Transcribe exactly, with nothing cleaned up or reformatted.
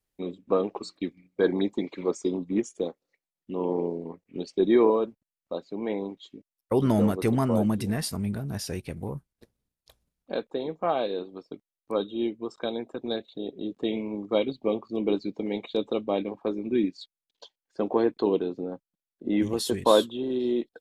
nos bancos que permitem que você invista no, no exterior facilmente. É o Nômade, então, tem uma pode... Nômade, né? Se não me engano, essa aí que é boa. É, tem várias. Você pode buscar na internet e tem vários bancos no Brasil também que já trabalham fazendo isso. São corretoras, né? E isso, você isso. pode